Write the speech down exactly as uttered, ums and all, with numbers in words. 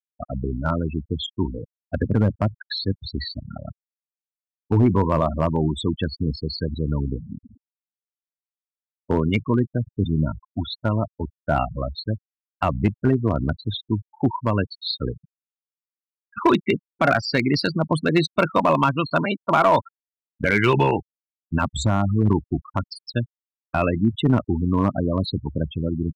aby náležitě stuhly a teprve pak se přisála. Pohybovala hlavou současně se sevřenou dlaní. Po několika vteřinách ustala, odtáhla se a vyplivla na cestu chuchvalec slib. Chuj ty prase, kdy ses naposledy sprchoval, máš do samej tvaroch. Drž hubu. Napřáhl ruku k facce, ale dívčina uhnula a jala se pokračovat, kdy